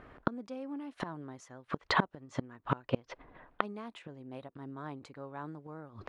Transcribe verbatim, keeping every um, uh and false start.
On the day when I found myself with tuppence in my pocket, I naturally made up my mind to go round the world.